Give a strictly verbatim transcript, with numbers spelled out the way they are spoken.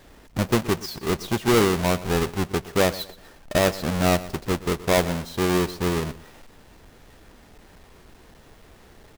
I think it's it's just really remarkable that people trust us enough to take their problems seriously and